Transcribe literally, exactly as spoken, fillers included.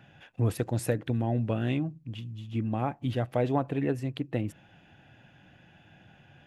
Você consegue tomar um banho de, de, de mar e já faz uma trilhazinha que tem.